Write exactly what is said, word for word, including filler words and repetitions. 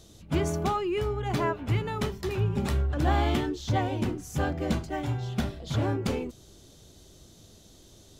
It's for you to have dinner with me. A lampshade, succotash, a champagne.